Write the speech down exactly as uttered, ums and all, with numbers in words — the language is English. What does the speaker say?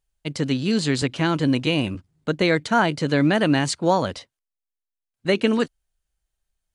to the user's account in the game, but they are tied to their MetaMask wallet. They can withdraw